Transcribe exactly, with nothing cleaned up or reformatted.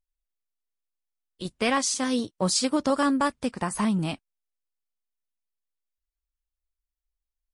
いってらっしゃい。お仕事頑張ってくださいね。